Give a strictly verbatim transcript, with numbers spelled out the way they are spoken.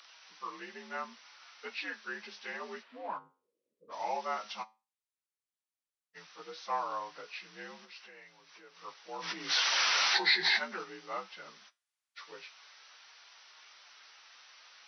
believing them that she agreed to stay a week more, but all that time for the sorrow that she knew her staying would give her poor peace, for she tenderly loved him, which